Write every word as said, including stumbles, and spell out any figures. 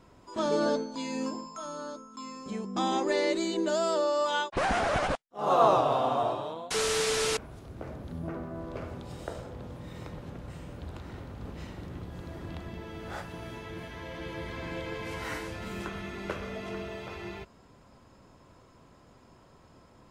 Fuck you, fuck you, you already know. Aww.